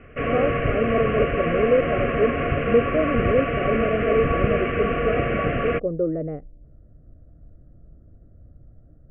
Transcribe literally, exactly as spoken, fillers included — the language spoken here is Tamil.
பாய்மரங்களுக்கு மேலே பறக்கும் முப்பது மேல் பாய்மரங்களை அனுமதிக்கும் ஸ்லாட் மார்க்கை கொண்டுள்ளன.